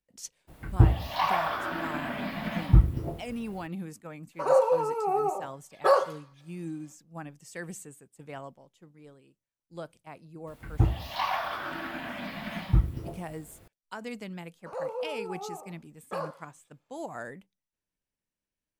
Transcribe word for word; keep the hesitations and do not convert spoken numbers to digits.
but that's why anyone who is going through this owes it to themselves to actually use one of the services that's available to really look at your personal health. Because other than Medicare Part A, which is going to be the same across the board,